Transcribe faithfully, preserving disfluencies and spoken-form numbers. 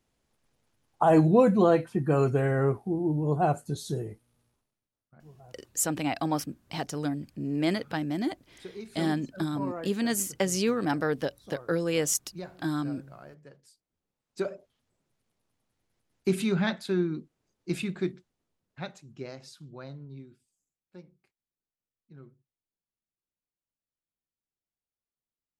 I would like to go there. We'll have to see. Something I almost had to learn minute by minute. And um, even as, as you remember, the, the earliest... Yeah, um, no, no, that's... So if you had to, if you could, had to guess when you think, you know,